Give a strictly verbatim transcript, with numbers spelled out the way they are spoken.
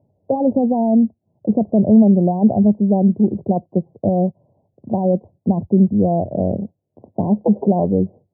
ehrlicher sein. Ich habe dann irgendwann gelernt, einfach zu sagen, du, ich glaube, das äh, war jetzt nach dem Bier, äh, war es, glaube ich.